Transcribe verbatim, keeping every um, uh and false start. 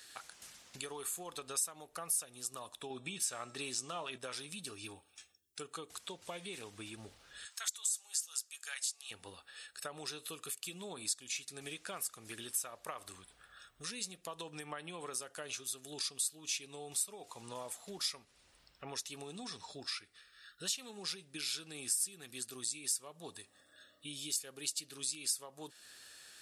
Герой Форда до самого конца не знал, кто убийца, Андрей знал и даже видел его. Только кто поверил бы ему? Так что смысла сбегать не было. К тому же только в кино и исключительно американском беглеца оправдывают. В жизни подобные маневры заканчиваются в лучшем случае новым сроком, ну а в худшем... А может, ему и нужен худший? Зачем ему жить без жены и сына, без друзей и свободы? И если обрести друзей и свободу...